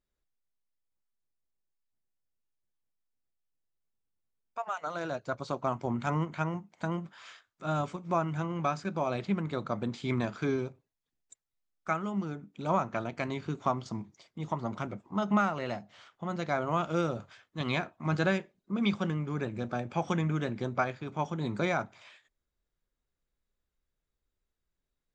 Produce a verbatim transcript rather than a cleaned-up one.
ประมาณนั้นเลยแหละจากประสบการณ์ของผมทั้งทั้งทั้งเอ่อฟุตบอลทั้งบาสเกตบอลอะไรที่มันเกี่ยวกับเป็นทีมเนี่ยคือการร่วมมือระหว่างกันและกันนี่คือความสำมีความสำคัญแบบมากๆเลยแหละเพราะมันจะกลายเป็นว่าเอออย่างเงี้ยมันจะได้ไม่มีคนหนึงดูเด่นเกินไปพอคนหนึงดูเด่นเกินไปคือพอคนอื่นก็อยาก